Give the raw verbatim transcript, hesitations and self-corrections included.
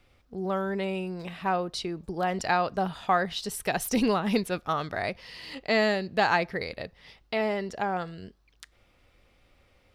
learning how to blend out the harsh, disgusting lines of ombre and that I created. And um,